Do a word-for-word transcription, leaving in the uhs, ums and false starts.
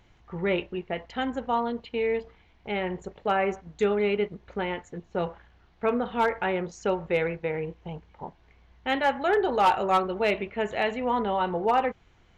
great. We've had tons of volunteers and supplies donated and plants, and so from the heart I am so very, very thankful. And I've learned a lot along the way because, as you all know, I'm a water